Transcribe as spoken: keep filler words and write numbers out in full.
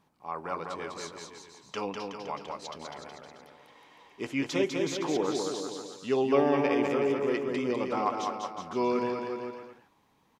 Our relatives don't want us to marry. If you take this course, you'll learn a very great deal about good